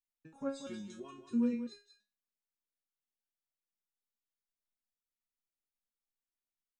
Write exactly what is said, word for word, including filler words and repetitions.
Question one to eight.